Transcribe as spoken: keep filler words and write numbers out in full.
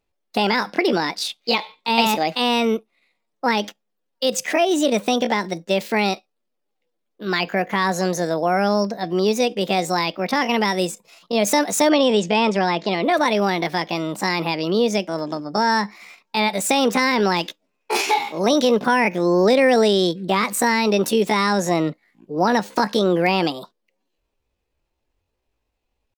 came out, pretty much. Yep, and, basically. And, like, it's crazy to think about the different microcosms of the world of music, because, like, we're talking about these, you know, so, so many of these bands were like, you know, nobody wanted to fucking sign heavy music, blah, blah, blah, blah, blah. And at the same time, like, Linkin Park literally got signed in two thousand, won a fucking Grammy.